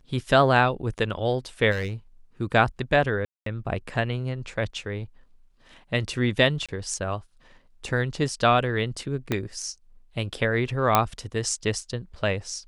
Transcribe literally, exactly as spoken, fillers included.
He fell out with an old fairy, who got the better of him by cunning and treachery, and to revenge herself, turned his daughter into a goose, and carried her off to this distant place.